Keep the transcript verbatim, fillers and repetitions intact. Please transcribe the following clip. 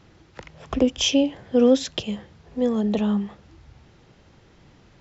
включи русские мелодрамы